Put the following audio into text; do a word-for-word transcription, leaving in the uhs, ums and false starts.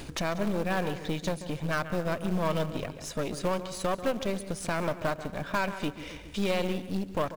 Učavanju ranih hrišćanskih napeva i monodija. Svoj zvonki sopran često sama prati na harfi, vijeli i portalu.